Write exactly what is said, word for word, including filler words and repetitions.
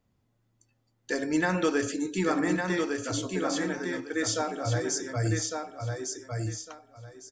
terminando definitivamente, terminando definitivamente las operaciones de la empresa para ese país.